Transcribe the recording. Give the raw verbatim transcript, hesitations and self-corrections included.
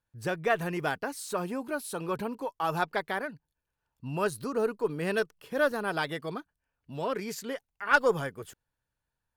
जग्गाधनीबाट सहयोग र सङ्गठनको अभावका कारण मजदुरहरूको मेहनत खेर जान लागेकोमा म रिसले आगो भएको छु।